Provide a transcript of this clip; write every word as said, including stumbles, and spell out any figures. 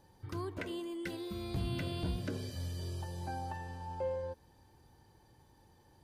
കൂട്ടി